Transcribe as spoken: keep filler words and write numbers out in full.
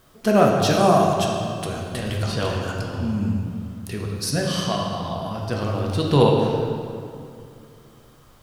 たらじゃあちょっとやってみるかみたいな、うん、っていうことですね。はあ、だからちょっと